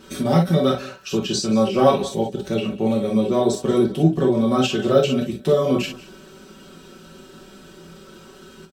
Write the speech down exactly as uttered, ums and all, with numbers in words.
naknada, što će se nažalost, opet kažem, ponavljam, nažalost preliti upravo na naše građane i to je ono